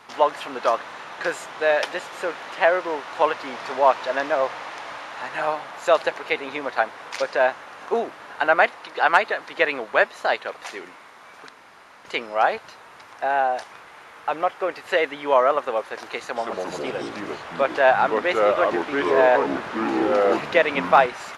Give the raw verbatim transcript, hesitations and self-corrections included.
vlogs from the dog, because they're just so terrible quality to watch. And I know, I know, self-deprecating humor time. But uh, ooh, and I might, I might be getting a website up soon. Right? Uh, I'm not going to say the U R L of the website in case someone, someone wants to steal it. Steal it. But uh, I'm but, basically uh, going to be uh, uh, getting advice